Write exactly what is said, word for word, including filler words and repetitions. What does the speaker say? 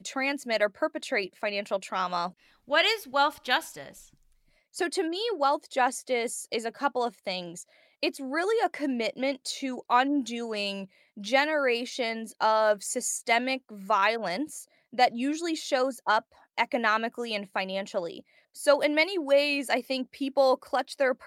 transmit or perpetrate financial trauma. What is wealth justice? So to me, wealth justice is a couple of things. It's really a commitment to undoing generations of systemic violence that usually shows up economically and financially. So in many ways, I think people clutch their